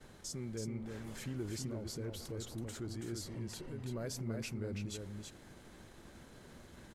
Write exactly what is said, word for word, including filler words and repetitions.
denn viele wissen auch selbst, was gut für sie ist und die meisten Menschen werden nicht